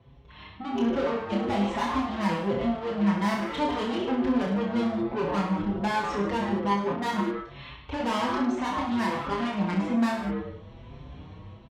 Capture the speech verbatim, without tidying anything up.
Nghiên cứu từ ống nghiệm tại xã Thanh Hải, huyện An Nguyên, Hà Nam cho thấy ung thư là nguyên nhân của khoảng một phần ba số ca tử vong mỗi năm. Theo đó, trong xã Thanh Hải có hai nhà máy xi măng.